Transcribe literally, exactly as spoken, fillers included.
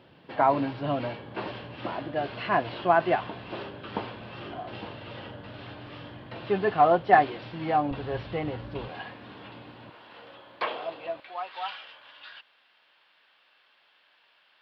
高温了之后呢，把这个碳刷掉。就这烤肉架也是用这个 stainless 做的，然后给它刮一刮。